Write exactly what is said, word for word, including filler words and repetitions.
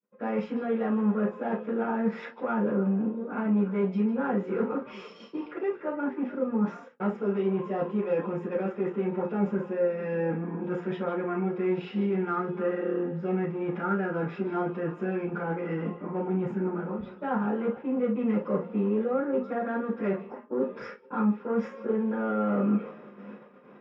care și noi le-am învățat la școală, în anii de gimnaziu și cred că va fi frumos. Astfel de inițiative, considerați că este important să se desfășoare mai multe și în alte zone din Italia, dar și în alte țări în care românii sunt numeroși? Da, le prinde bine copiilor. Chiar anul trecut am fost în